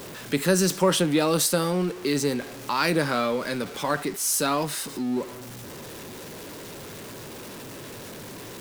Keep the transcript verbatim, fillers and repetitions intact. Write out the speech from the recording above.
Because this portion of Yellowstone is in Idaho and the park itself